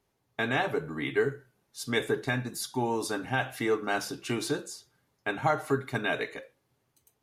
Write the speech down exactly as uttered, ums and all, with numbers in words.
An avid reader, Smith attended schools in Hatfield, Massachusetts, and Hartford, Connecticut.